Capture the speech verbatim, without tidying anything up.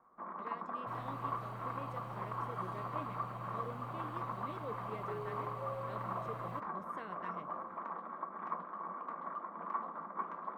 राजनेताओं के काफिले जब सड़क से गुजरते हैं और उनके लिए हमें रोक दिया जाता है, तब मुझे बहुत गुस्सा आता है।